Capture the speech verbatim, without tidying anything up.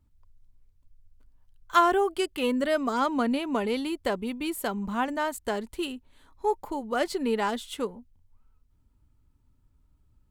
આરોગ્ય કેન્દ્રમાં મને મળેલી તબીબી સંભાળના સ્તરથી હું ખૂબ જ નિરાશ છું.